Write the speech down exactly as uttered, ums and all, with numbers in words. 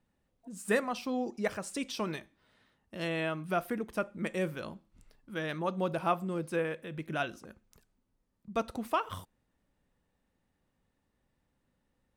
זה משהו יחסית שונה, ואפילו קצת מעבר, ומאוד מאוד אהבנו את זה בגלל זה. בתקופה